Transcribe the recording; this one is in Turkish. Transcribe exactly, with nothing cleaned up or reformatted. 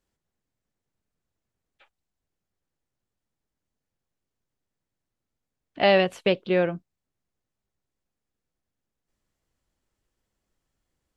Evet, bekliyorum.